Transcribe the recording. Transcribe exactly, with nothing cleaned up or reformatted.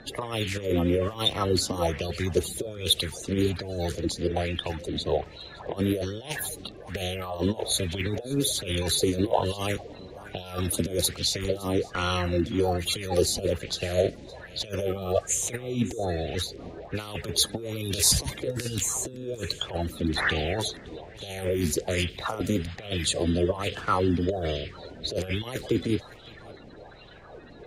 Sky on your right hand side, there'll be the first of three doors into the main conference hall. On your left, there are lots of windows, so you'll see a lot of light um, for those who can see light, and you'll feel the set of its hill. So there are three doors. Now between the second and third conference doors, there is a padded bench on the right hand wall. So there might be people